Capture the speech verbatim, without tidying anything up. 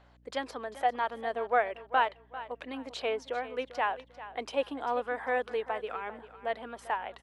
The gentleman said not another word, but, opening the chaise door, leaped out, and taking Oliver hurriedly by the arm, led him aside.